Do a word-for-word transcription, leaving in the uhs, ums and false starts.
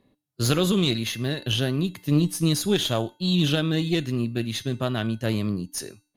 Zrozumieliśmy, że nikt nic nie słyszał i że my jedni byliśmy panami tajemnicy.